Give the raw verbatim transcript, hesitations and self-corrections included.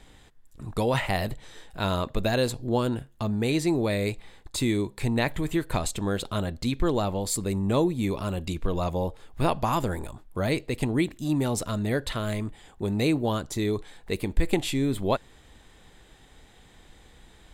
go ahead. Uh, but that is one amazing way to connect with your customers on a deeper level so they know you on a deeper level without bothering them, right? They can read emails on their time when they want to. They can pick and choose what